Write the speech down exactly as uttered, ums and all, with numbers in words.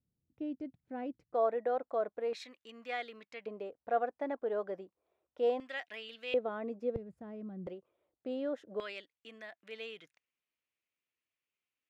Dedicated freight corridor corporation India ലിമിറ്റഡിന്റെ പ്രവർത്തന പുരോഗതി കേന്ദ്ര റെയിൽവേ വാണിജ്യ വ്യവസായ മന്ത്രി പീയൂഷ് ഗോയൽ ഇന്ന് വിലയിരുത്തി.